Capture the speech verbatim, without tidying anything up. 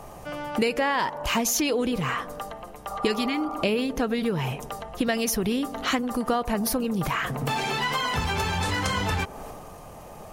내가 다시 오리라. 여기는 에이더블유알 희망의 소리 한국어 방송입니다.